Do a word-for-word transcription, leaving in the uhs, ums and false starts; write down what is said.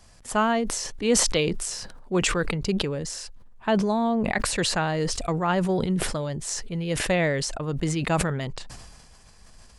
Besides, the estates, which were contiguous, had long exercised a rival influence in the affairs of a busy government.